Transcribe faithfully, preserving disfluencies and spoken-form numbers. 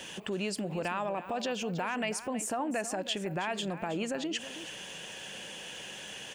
O turismo rural, ela pode ajudar na expansão dessa atividade no país. A gente